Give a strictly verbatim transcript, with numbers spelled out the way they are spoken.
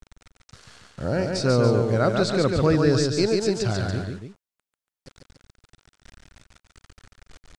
All right, so, and I'm just going to play this in its entirety.